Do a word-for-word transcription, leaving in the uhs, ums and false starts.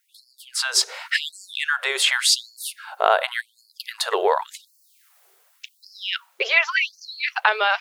How do you introduce yourself uh, and your into the world? Usually, I'm a